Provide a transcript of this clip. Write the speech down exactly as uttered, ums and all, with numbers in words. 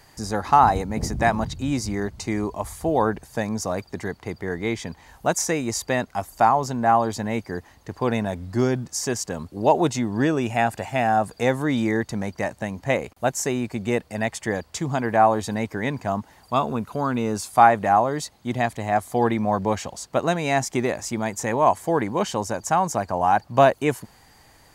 are high, it makes it that much easier to afford things like the drip tape irrigation. Let's say you spent a thousand dollars an acre to put in a good system. What would you really have to have every year to make that thing pay? Let's say you could get an extra two hundred dollars an acre income. Well, when corn is five dollars, you'd have to have forty more bushels. But let me ask you this. You might say, well, forty bushels, that sounds like a lot, but if